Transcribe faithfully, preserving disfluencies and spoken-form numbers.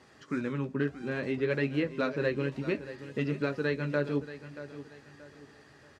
খুলে নেবেন। উপরের এই জায়গাটায় গিয়ে প্লাসের আইকনে টিপে এই যে প্লাসের আইকনটা আছে